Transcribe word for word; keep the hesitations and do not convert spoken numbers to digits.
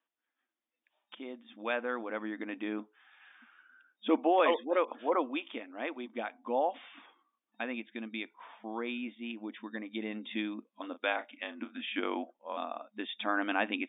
kids, weather, whatever you're going to do. So, boys, oh. what a what a weekend, right? We've got golf. I think it's going to be a crazy, which we're going to get into on the back end of the show, uh, this tournament. I think it's